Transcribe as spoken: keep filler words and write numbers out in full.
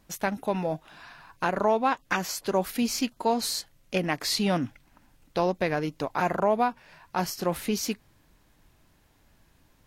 Están como arroba astrofísicos en acción. Todo pegadito. Arroba astrofísicos